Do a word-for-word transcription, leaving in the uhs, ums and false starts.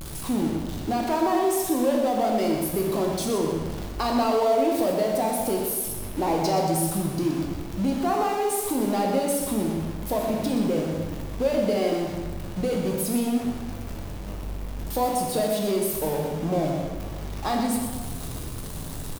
Hmm. Na primary school wey government dey control and na Warri for Delta State, Naija the school dey. The primary school na day school for pikin dem wey dem dey between four to twelve years or more, and the